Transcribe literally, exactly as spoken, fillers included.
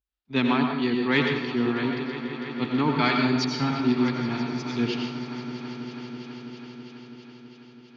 There might be a greater cure rate, but no guidelines currently recommend its addition.